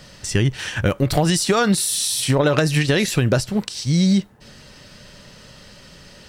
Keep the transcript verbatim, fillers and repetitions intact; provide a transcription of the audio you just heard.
série. Euh, on transitionne sur le reste du générique sur une baston qui